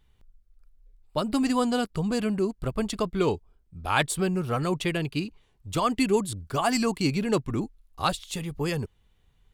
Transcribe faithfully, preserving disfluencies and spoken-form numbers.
పంతొమ్మిది వందల తొంభై రెండు ప్రపంచ కప్లో బ్యాట్స్మ్యాన్ను రన్ అవుట్ చేయడానికి జాంటీ రోడ్స్ గాలిలోకి ఎగిరినప్పుడు ఆశ్చర్యపోయాను.